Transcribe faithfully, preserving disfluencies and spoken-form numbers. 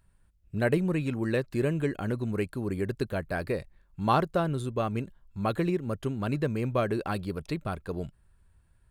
நடைமுறையில் உள்ள திறன்கள் அணுகுமுறைக்கு ஒரு எடுத்துக்காட்டாக மார்த்தா நுசுபாமின் மகளிர் மற்றும் மனித மேம்பாடு ஆகியவற்றைப் பார்க்கவும்.